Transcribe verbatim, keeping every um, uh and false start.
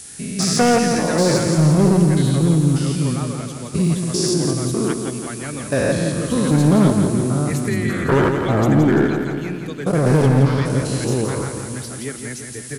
Para no que al otro lado las cuatro pasadas temporadas acompañándonos. Este, este lanzamiento de tres semana, de lunes a viernes, de